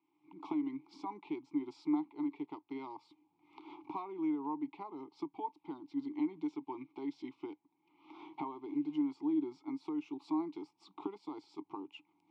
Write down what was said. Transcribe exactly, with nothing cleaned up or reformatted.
claiming some kids need a smack and a kick up the arse. Party leader Robbie Katter supports parents using any discipline they see fit. However, Indigenous leaders and social scientists criticise this approach,